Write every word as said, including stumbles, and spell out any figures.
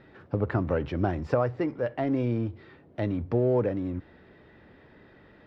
have become very germane. So I think that any any board, any